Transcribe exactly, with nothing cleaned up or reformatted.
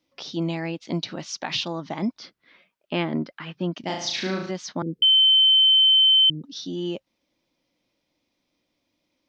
he narrates into a special event. And I think that's true of this one. He